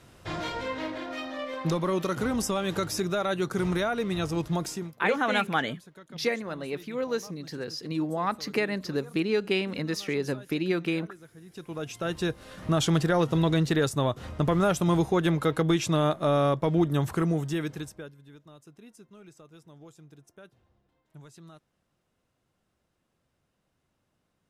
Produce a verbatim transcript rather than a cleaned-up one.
Доброе утро, Крым. С вами, как всегда, радио Крым Реали. Меня зовут Максим. I don't have enough money. Genuinely, if you are listening to this and you want to get into the video game industry as a video game... Заходите туда, читайте наши материалы, там много интересного. Напоминаю, что мы выходим, как обычно, по будням в Крыму в девять тридцать пять, в девятнадцать тридцать, ну или, соответственно, в восемь тридцать пять, в восемнадцать...